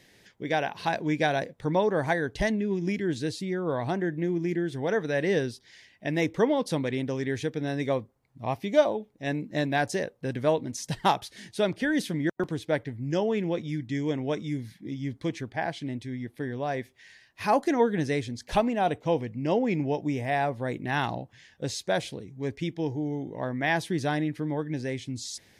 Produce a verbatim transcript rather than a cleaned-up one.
We got to, we got to promote or hire ten new leaders this year or a hundred new leaders or whatever that is. And they promote somebody into leadership and then they go, off you go. And, and that's it. The development stops. So I'm curious from your perspective, knowing what you do and what you've, you've put your passion into your, for your life, how can organizations coming out of COVID, knowing what we have right now, especially with people who are mass resigning from organizations,